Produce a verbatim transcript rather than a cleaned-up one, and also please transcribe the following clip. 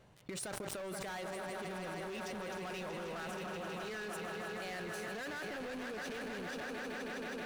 You're stuck with those guys that have given them way too much money over the last fifteen years, and they're not going to win you a championship.